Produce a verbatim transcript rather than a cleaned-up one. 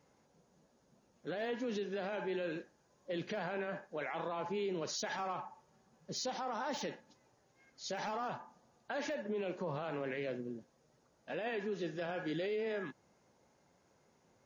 لا يجوز الذهاب إلى الكهنة والعرافين والسحرة. السحرة أشد السحرة أشد من الكهان والعياذ بالله، لا يجوز الذهاب إليهم